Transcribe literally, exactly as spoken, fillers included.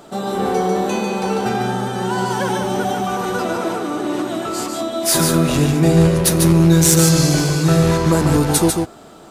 تو یه تو نه زمونه من و تو